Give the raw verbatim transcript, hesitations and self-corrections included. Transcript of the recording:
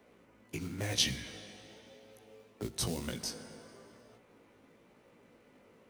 Imagine the torment.